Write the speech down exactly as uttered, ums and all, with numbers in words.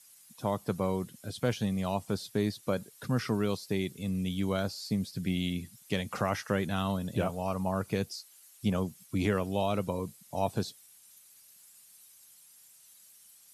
talked about, especially in the office space, but commercial real estate in the U S seems to be getting crushed right now in, in yeah. a lot of markets. You know, we hear a lot about office